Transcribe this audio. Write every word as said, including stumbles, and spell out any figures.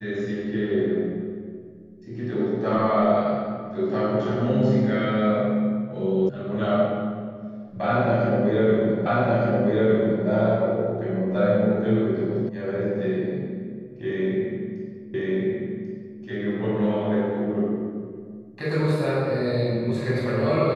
decís que sí que te gustaba, te gustaba escuchar música o alguna banda que me pudiera recom- bandas que me pudiera recomendar o que me contaras un poco qué es lo que te gusta y a ver este qué, qué, qué grupos nuevos descubro. ¿Qué te gusta? Eh, ¿música en español